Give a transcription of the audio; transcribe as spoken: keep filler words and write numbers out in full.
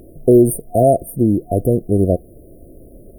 is I actually, I don't really like